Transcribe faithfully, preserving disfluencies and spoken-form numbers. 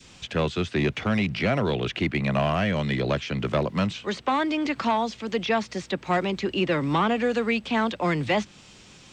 tells us the Attorney General is keeping an eye on the election developments, responding to calls for the Justice Department to either monitor the recount or invest